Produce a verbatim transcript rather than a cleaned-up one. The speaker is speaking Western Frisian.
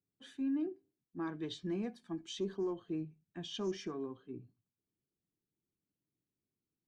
Ferfining, mar wist neat fan psychology en sosjology.